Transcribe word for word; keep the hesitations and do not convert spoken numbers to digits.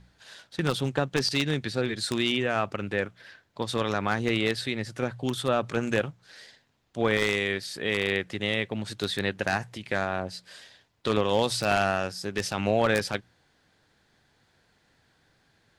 Sí, no, es un campesino y empieza a vivir su vida, a aprender cosas sobre la magia y eso, y en ese transcurso de aprender, pues eh, tiene como situaciones drásticas, dolorosas, desamores,